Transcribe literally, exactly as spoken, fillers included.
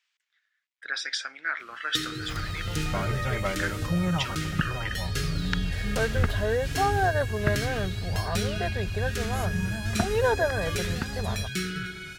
Tras examinar los restos de su enemigo, 좀 잘 보면은 뭐 아닌 데도 있긴 하지만 통일화되는 애들이 진짜 많아.